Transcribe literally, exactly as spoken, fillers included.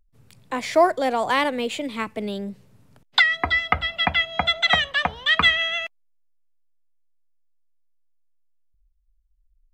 A short little animation happening.